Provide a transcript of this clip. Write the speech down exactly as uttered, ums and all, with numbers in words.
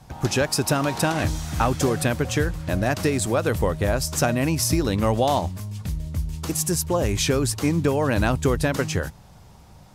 projects atomic time, outdoor temperature, and that day's weather forecasts on any ceiling or wall. Its display shows indoor and outdoor temperature,